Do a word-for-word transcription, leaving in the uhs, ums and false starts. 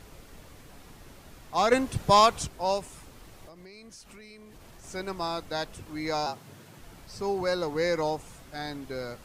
aren't part of a mainstream cinema that we are so well aware of and uh,